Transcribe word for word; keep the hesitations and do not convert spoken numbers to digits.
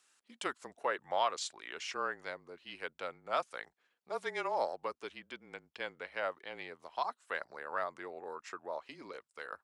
He took them quite modestly, assuring them that he had done nothing, nothing at all, but that he didn't intend to have any of the Hawk family around the old orchard while he lived there.